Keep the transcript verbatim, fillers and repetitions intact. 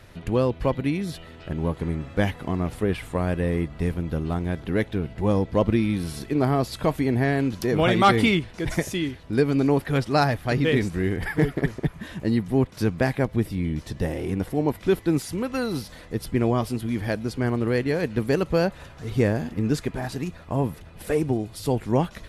Dwell Properties, and welcoming back on a fresh Friday, Devin De Lange, Director of Dwell Properties, in the house, coffee in hand. Dev, morning, Maki. Good to see you. Living the North Coast life. How you doing, bro? And you brought uh, back up with you today in the form of Clifton Smithers. It's been a while since we've had this man on the radio, a developer here in this capacity of Fable Salt Rock.